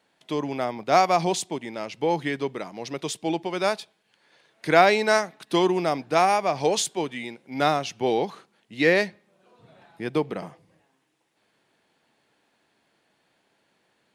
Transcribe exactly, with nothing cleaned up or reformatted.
ktorú nám dáva Hospodin, náš Boh, je dobrá. Môžeme to spolu povedať? Krajina, ktorú nám dáva Hospodin, náš Boh, je, je dobrá.